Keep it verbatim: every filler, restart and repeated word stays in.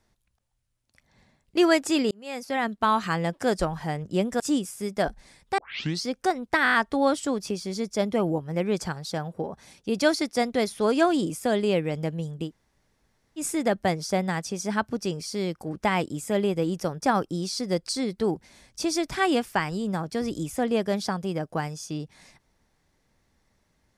利未记里面虽然包含了各种很严格祭司的，但其实更大多数其实是针对我们的日常生活，也就是针对所有以色列人的命令。祭祀的本身啊，其实它不仅是古代以色列的一种叫仪式的制度，其实它也反映哦，就是以色列跟上帝的关系。